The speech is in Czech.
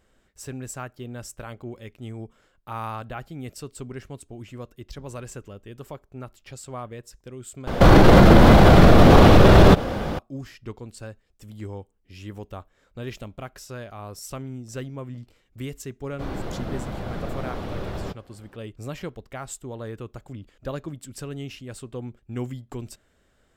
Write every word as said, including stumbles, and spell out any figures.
sedmdesáti jedna stránkovou e-knihu a dá ti něco, co budeš moct používat i třeba za deset let. Je to fakt nadčasová věc, kterou jsme už do konce tvýho života. Najdeš tam praxe a samý zajímavý věci podané v příbězích a metaforách, tak jak jsi na to zvyklý z našeho podcastu, ale je to takový daleko víc ucelenější a jsou tam nový koncept.